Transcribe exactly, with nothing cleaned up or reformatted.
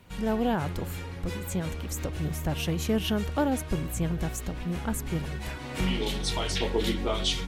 laureatów, policjantki w stopniu starszej sierżant oraz policjanta w stopniu aspiranta. Miło, że Państwo powitać